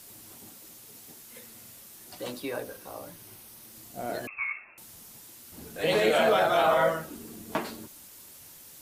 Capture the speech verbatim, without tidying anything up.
Thank you, Hybrid Power. Alright. Thank you, Hybrid Power.